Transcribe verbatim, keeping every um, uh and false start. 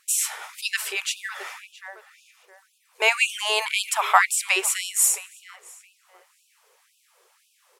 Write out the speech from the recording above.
for the future. May we lean into hard spaces